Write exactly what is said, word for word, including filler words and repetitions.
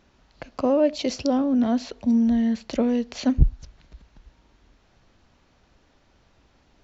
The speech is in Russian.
какого числа у нас умная строится